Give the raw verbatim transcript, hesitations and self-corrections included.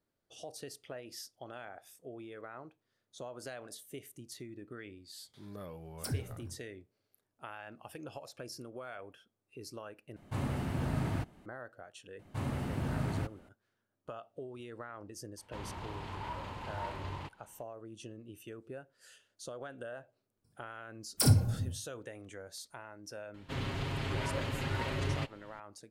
hottest place on Earth all year round. So I was there when it's fifty-two degrees. No way. fifty-two. Um, I think the hottest place in the world is like in America, actually, in Arizona. But all year round it's in this place called um, Afar region in Ethiopia. So I went there and it was so dangerous. And um, I spent three days traveling around to